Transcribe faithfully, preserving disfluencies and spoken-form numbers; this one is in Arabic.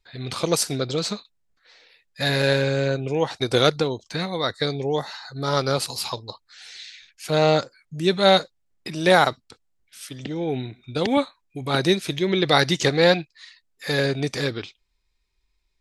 بنخلص المدرسة، آه نروح نتغدى وبتاع، وبعد كده نروح مع ناس أصحابنا. فبيبقى اللعب في اليوم دوا، وبعدين في اليوم اللي بعديه كمان آه نتقابل.